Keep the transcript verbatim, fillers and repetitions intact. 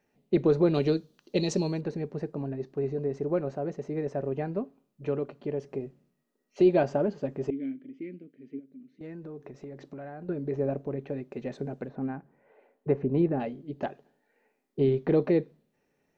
Y pues bueno, yo en ese momento sí me puse como en la disposición de decir, bueno, ¿sabes? Se sigue desarrollando. Yo lo que quiero es que siga, ¿sabes? O sea, que siga creciendo, que se siga conociendo, que siga explorando, en vez de dar por hecho de que ya es una persona definida y, y tal. Y creo que